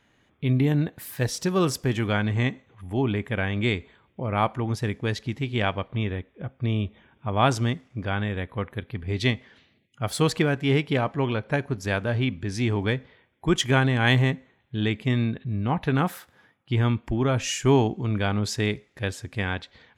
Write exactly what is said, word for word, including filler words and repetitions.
Indian festivals पे जो गाने हैं वो लेकर आएंगे। और आप लोगों से रिक्वेस्ट की थी कि आप अपनी अपनी आवाज़ में गाने रिकॉर्ड करके भेजें। अफसोस की बात यह है कि आप लोग लगता है कुछ ज़्यादा ही बिज़ी हो गए। कुछ गाने आए हैं लेकिन नॉट इनफ कि हम पूरा शो उन गानों से कर सकें आज।